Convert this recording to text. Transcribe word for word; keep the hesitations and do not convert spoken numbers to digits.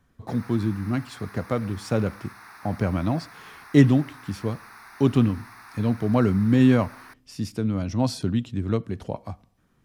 composé d'humains qui soient capables de s'adapter en permanence et donc qui soient autonomes. Et donc pour moi, le meilleur système de management, c'est celui qui développe les trois A.